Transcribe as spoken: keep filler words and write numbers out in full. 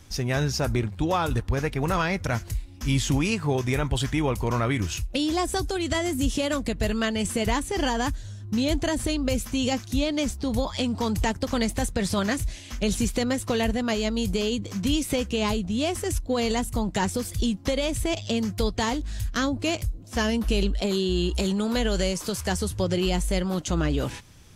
enseñanza virtual después de que una maestra y su hijo dieran positivo al coronavirus. Y las autoridades dijeron que permanecerá cerrada mientras se investiga quién estuvo en contacto con estas personas. El sistema escolar de Miami-Dade dice que hay diez escuelas con casos y trece en total, aunque saben que el, el, el número de estos casos podría ser mucho mayor.